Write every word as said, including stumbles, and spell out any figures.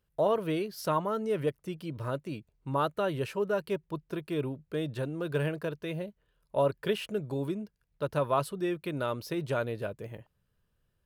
और वे सामान्य व्यक्ति की भाँति माता यशोदा के पुत्र के रूप में जन्म ग्रहण करते हैं और कृष्ण गोविंद तथा वासुदेव के नाम से जाने जाते हैं।